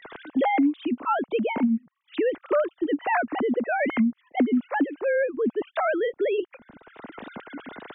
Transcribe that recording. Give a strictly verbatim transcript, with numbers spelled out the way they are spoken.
Then she paused again. She was close to the parapet of the garden, and in front of her was the starlit lake.